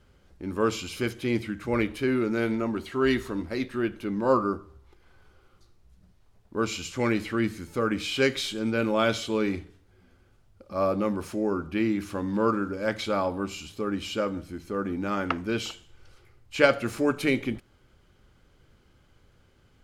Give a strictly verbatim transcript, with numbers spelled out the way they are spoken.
in verses fifteen through twenty-two, and then number three, from hatred to murder, verses twenty-three through thirty-six, and then lastly, uh, number four, D, from murder to exile, verses thirty-seven through thirty-nine. And this chapter fourteen continues.